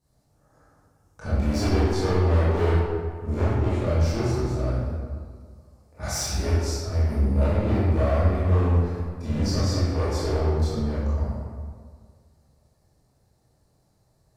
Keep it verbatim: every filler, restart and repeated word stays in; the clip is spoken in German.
Kann diese Lektion heute wirklich ein Schlüssel sein? Lass jetzt eine neue Wahrnehmung dieser Situation zu mir kommen.